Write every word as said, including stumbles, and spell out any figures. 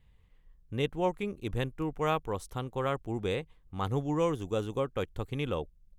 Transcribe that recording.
Networking ইভেণ্টটোৰ পৰা প্ৰস্থান কৰাৰ পূৰ্বে মানুহবোৰৰ যোগাযোগৰ তথ্যখিনি লওক।